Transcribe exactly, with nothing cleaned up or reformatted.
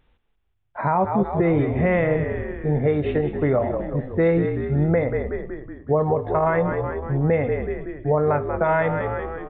How to say hen in Haitian Creole. You say men. One more time, men. One last time,